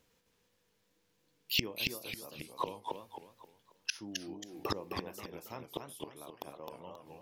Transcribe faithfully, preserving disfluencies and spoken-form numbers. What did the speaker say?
Kio estas triko? Ĉu promenas elefanto sur la perono?